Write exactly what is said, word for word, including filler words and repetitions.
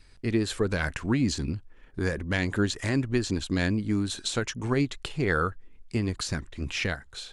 It is for that reason that bankers and businessmen use such great care in accepting checks.